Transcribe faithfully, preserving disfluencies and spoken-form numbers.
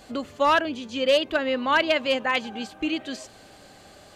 do Fórum de Direito à Memória e à Verdade do Espírito Santo